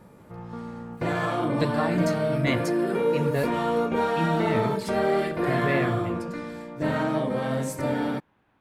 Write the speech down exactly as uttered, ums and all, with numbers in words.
The guide met in the inert environment.